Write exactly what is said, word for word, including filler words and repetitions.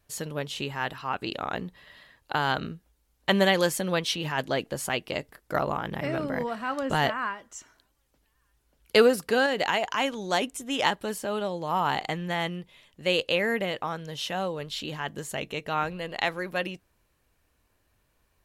listened when she had Javi on. Um, and then I listened when she had like the psychic girl on, I Ew, remember. How was but that? It was good. I, I liked the episode a lot. And then they aired it on the show when she had the psychic on, and everybody